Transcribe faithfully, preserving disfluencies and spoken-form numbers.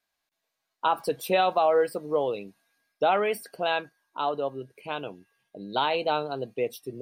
After twelve hours of rowing, Darius climbed out of the canoe and lay down on the beach to nap.